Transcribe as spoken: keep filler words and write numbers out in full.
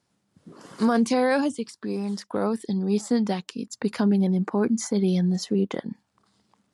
Montero has experienced growth in recent decades, becoming an important city in this region.